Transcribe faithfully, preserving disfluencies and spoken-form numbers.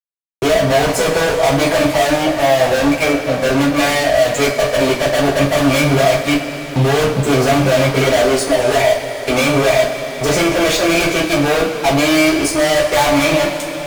बहुत से तो अभी कंफर्म गवर्नमेंट में जो एक पत्र लिखा था वो कंफर्म नहीं हुआ है कि बोर्ड जो एग्जाम कराने के लिए राजी इसमें हुआ है कि नहीं हुआ है। जैसे इंफॉर्मेशन मिली थी कि बोर्ड अभी इसमें तैयार नहीं है,